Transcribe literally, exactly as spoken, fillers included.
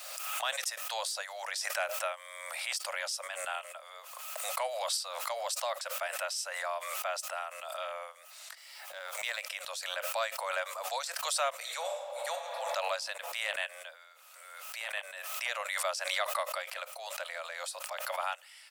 Mainitsit tuossa juuri sitä, että historiassa mennään kauas, kauas taaksepäin tässä ja päästään ö, mielenkiintoisille paikoille. Voisitko sä jo, jonkun tällaisen pienen, pienen tiedonjyväsen jakaa kaikille kuuntelijoille, jos olet vaikka vähän